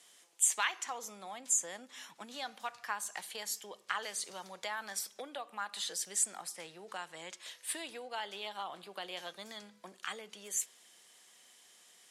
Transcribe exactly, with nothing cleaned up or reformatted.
zweitausendneunzehn und hier im Podcast erfährst du alles über modernes, undogmatisches Wissen aus der Yoga-Welt für Yogalehrer und Yogalehrerinnen und alle, die es